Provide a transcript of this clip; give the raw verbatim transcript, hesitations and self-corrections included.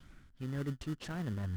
He noted two Chinamen.